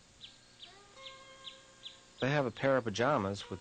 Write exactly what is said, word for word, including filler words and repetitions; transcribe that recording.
They have a pair of pajamas with